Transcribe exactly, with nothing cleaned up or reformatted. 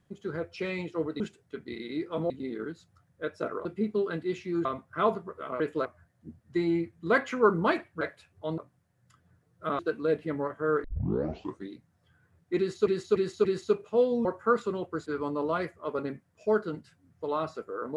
to have changed over the used to be among years, et cetera. The people and issues, um, how the uh, reflect. The lecturer might reflect on uh, that led him or her philosophy. It is, it is, it is, it is supposed or personal perspective on the life of an important philosopher.